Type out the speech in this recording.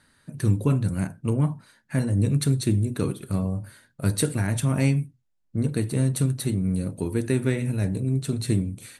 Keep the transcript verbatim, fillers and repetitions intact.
thường quân chẳng hạn đúng không, hay là những chương trình như kiểu ờ, ờ, chiếc lá cho em, những cái ch- chương trình ờ, của vê tê vê, hay là những chương trình